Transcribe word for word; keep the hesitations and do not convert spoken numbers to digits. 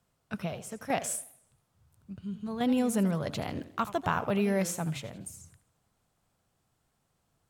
Okay, so Chris, millennials and religion. Off the bat, what are your assumptions?